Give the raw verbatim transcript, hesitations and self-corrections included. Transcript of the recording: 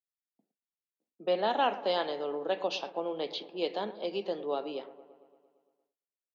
Belar artean edo lurreko sakonune txikietan egiten du habia.